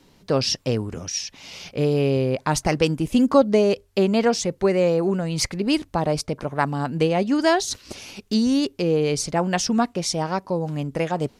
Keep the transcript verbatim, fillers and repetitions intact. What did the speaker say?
euros. Eh, hasta el veinticinco de enero se puede uno inscribir para este programa de ayudas y eh, será una suma que se haga con entrega de